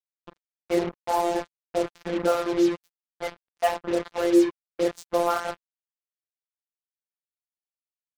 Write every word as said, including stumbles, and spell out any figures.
It's